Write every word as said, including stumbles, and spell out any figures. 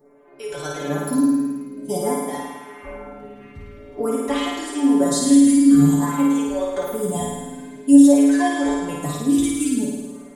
إضغط ثلاثة. وللتحدث مباشرة مع أحد الموظفين يرجى إدخال رقم التحويل في